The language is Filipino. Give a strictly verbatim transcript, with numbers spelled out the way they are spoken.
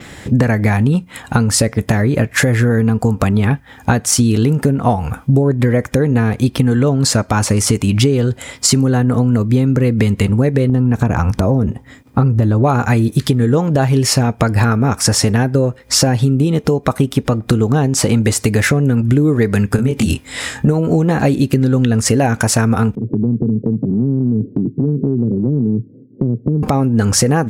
Daragani, ang secretary at treasurer ng kumpanya, at si Lincoln Ong, board director na ikinulong sa Pasay City Jail simula noong Nobyembre twenty-nine ng nakaraang taon. Ang dalawa ay ikinulong dahil sa paghamak sa Senado sa hindi nito pakikipagtulungan sa investigasyon ng Blue Ribbon Committee. Noong una ay ikinulong lang sila kasama ang presidente ng kumpanya na si Lincoln Daragani sa compound ng Senado